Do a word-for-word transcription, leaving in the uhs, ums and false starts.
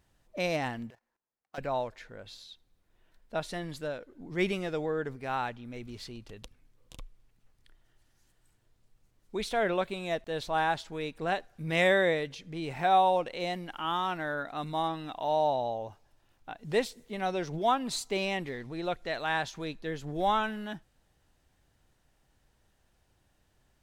and adulterous. Thus ends the reading of the Word of God. You may be seated. We started looking at this last week. Let marriage be held in honor among all. Uh, this, you know, there's one standard we looked at last week. There's one